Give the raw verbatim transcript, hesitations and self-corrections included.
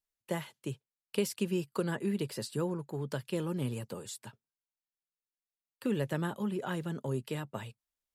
Tähti, keskiviikkona yhdeksäs joulukuuta kello neljätoista. Kyllä tämä oli aivan oikea paikka.